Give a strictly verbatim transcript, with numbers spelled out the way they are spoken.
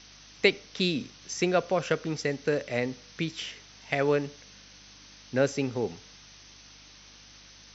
Teck Ghee, Singapore Shopping Centre and Peacehaven Nursing Home.